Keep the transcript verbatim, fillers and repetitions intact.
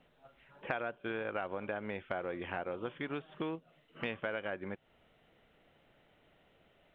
تردد روان در محورهای هراز و فیروزکوه، محور قدیم